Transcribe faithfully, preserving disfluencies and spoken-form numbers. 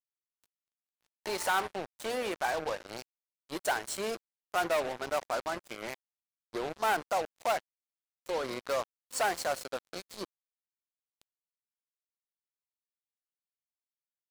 第三步，心域摆稳，以掌心放到我们的踝关节，由慢到快，做一个上下式的推进。